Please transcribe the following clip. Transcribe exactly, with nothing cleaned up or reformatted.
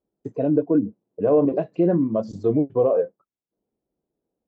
الكلام ده كله، اللي هو من الآخر كده ما تصدموش برأيك.